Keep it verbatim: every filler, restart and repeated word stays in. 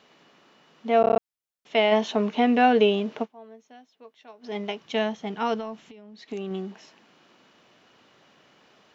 There were fairs from Campbell Lane performances, workshops and lectures and outdoor film screenings.